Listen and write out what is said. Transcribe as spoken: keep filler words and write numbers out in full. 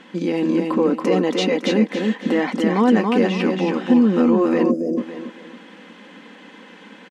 ينكوتين تشكل ده احتمالك يشبهن مروفن